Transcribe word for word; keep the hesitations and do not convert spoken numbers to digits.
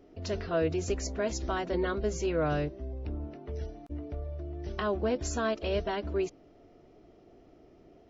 code is expressed by the number zero. Our website Airbag Research